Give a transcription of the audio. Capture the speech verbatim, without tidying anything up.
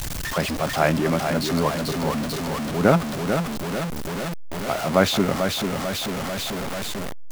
sprechen Parteien, die immer dazu zuordnen sind. Oder? Oder? Oder? Oder? Weißt du, weißt du, weißt du, weißt du, weißt du.